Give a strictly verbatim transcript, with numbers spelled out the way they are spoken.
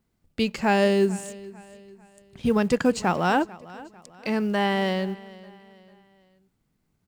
because he went to Coachella and then